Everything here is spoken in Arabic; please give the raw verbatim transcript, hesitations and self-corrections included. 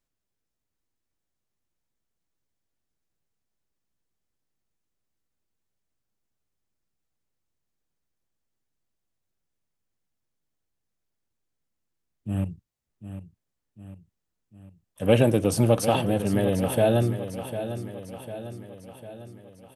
مم. مم. مم. مم. يا باشا انت تصنيفك صح مية في المية، لان فعلا